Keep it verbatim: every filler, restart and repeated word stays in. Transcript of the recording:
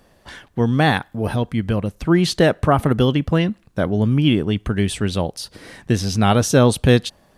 where Matt will help you build a three-step profitability plan that will immediately produce results. This is not a sales pitch.